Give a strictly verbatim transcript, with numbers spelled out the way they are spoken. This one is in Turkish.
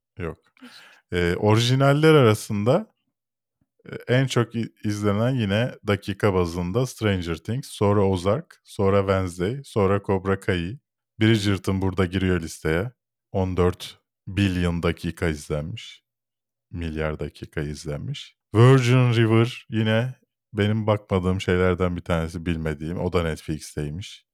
Yok. Eee, orijinaller arasında, eee, en çok i izlenen yine dakika bazında Stranger Things, sonra Ozark, sonra Wednesday, sonra Cobra Kai. Bridgerton burada giriyor listeye. on dört billion dakika izlenmiş. Milyar dakika izlenmiş. Virgin River yine benim bakmadığım şeylerden bir tanesi, bilmediğim. O da Netflix'teymiş.